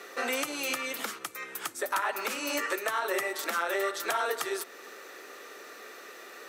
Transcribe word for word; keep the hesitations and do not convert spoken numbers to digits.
Need, so I need the knowledge, knowledge, knowledge is